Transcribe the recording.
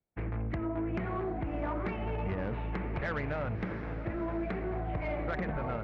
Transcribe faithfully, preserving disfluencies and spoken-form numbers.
Do you feel me? Yes. Carry none. Second to none.